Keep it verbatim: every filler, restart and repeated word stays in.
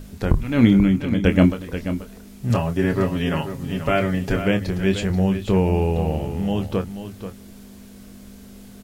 Non è un, un intervento da gamba, da gamba. No, direi proprio di no. Mi pare un intervento invece molto molto